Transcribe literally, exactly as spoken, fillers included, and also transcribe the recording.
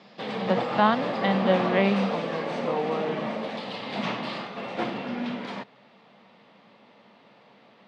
The sun and the rain of the world.